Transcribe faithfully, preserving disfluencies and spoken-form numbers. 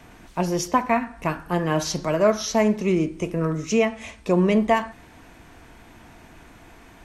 Es destaca que en els separadors s'ha introduït tecnologia que augmenta